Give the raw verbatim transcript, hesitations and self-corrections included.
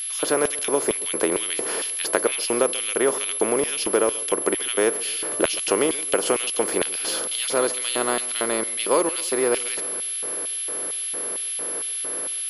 Se han detectado cincuenta y nueve. Destacamos un dato: La Rioja, la comunidad, ha superado por primera vez las ocho mil personas confinadas. Ya sabes que mañana entran en vigor una serie de